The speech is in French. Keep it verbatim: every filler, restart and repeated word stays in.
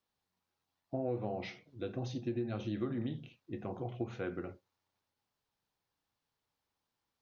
En revanche, la densité d'énergie volumique est encore trop faible.